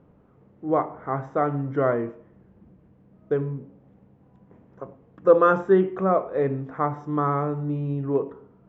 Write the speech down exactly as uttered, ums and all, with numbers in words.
Wak Hassan Drive Temasek Club and Tasmania Road